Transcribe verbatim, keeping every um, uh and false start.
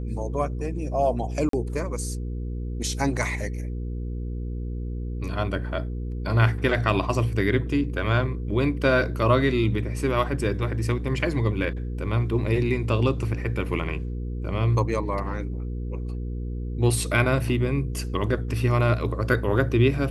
الموضوع التاني اه ما هو حلو وبتاع، بس مش انجح حاجه يعني. عندك حق. انا هحكي لك على اللي حصل في تجربتي، تمام؟ وانت كراجل بتحسبها واحد زائد واحد يساوي اتنين، مش عايز مجاملات، تمام؟ تقوم قايل لي انت غلطت في الحته الفلانيه، تمام؟ طب يلا انا عايز. بص، انا في بنت اعجبت فيها، وانا اعجبت بيها